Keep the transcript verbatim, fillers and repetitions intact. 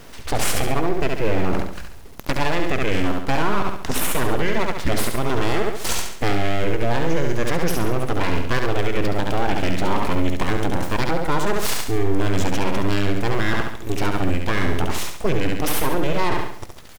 Fosse veramente pieno, è veramente pieno, però possiamo dire che secondo me eh, i videogiochi di videogiochi sono molto belli. Parlo del videogiocatore che gioca ogni tanto per fare qualcosa, non esageratamente, ma gioca ogni tanto, quindi possiamo dire